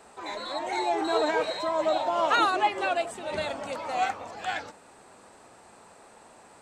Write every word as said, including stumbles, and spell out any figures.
They ain't never have control of the ball. Oh, they know they should have let him get that.